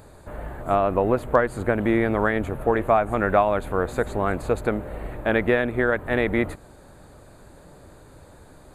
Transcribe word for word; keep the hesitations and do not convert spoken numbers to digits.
Uh, the list price is going to be in the range of forty-five hundred dollars for a six-line system. And again, here at N A B